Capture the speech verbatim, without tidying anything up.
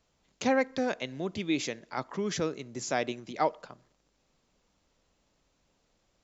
Character and motivation are crucial in deciding the outcome.